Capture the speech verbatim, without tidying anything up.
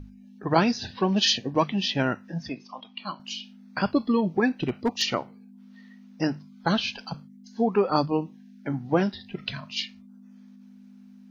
Rise from the rocking chair and sits on the couch. Apple Bloom went to the bookshelf and fetched a photo album and went to the couch.